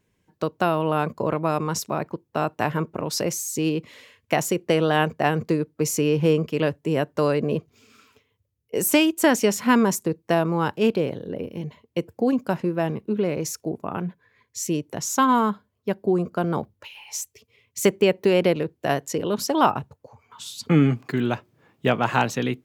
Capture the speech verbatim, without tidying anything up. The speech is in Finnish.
tota ollaan korvaamassa, vaikuttaa tähän prosessiin, käsitellään tämän tyyppisiä henkilötietoja, niin se itse asiassa hämmästyttää mua edelleen, että kuinka hyvän yleiskuvan siitä saa ja kuinka nopeasti. Se tietty edellyttää, että siellä on se laatu kunnossa. Mm, kyllä, ja vähän selittää